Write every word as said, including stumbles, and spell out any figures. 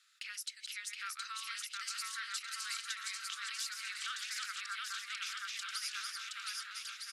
Cast who cares how tall is this is